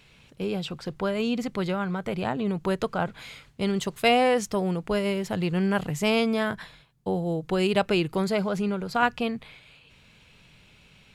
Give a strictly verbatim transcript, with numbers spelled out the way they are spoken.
Hey, a Shock se puede ir, se puede llevar material y uno puede tocar en un Shock Fest o uno puede salir en una reseña o puede ir a pedir consejo así no lo saquen.